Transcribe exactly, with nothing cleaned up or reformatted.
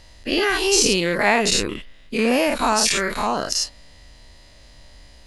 Be not easy in your gratitude. You may have cause to recall us.